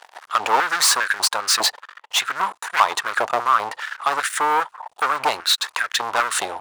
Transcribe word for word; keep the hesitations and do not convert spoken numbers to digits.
Under all those circumstances, she could not quite make up her mind either for or against Captain Bellfield.